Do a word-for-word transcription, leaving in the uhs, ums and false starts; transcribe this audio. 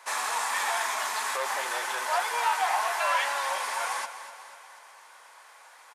Propane engine.